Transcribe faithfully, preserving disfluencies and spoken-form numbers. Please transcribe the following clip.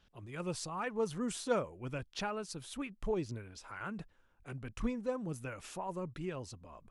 On the other side was Rousseau, with a chalice of sweet poison in his hand, and between them was their father Beelzebub.